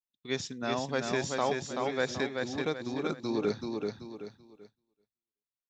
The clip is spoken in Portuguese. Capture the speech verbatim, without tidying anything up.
Porque senão vai ser sal, sal, vai ser vai ser dura, dura, dura, dura, dura.